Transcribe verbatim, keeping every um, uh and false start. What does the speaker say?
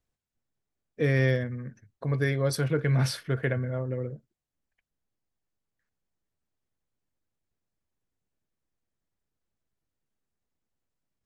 Eh, Como te digo, eso es lo que más flojera me da, la verdad.